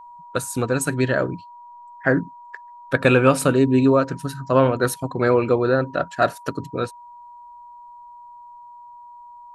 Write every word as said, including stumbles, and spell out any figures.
بس مدرسة كبيرة قوي. حلو. فكان اللي بيوصل ايه، بيجي وقت الفسحة، طبعا مدرسة حكومية والجو ده انت مش عارف، انت كنت في مدرسة